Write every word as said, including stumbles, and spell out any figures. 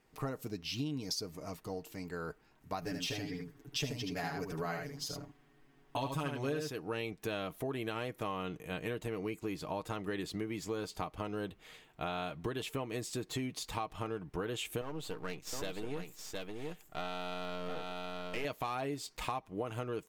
credit for the genius of, of Goldfinger by them changing changing that with the writing. So, all-time list, it ranked uh, forty-ninth on uh, Entertainment Weekly's all-time greatest movies list, top one hundred. Uh, British Film Institute's top one hundred British films, it ranked seventieth. seventieth. Uh, uh, A F I's top one hundred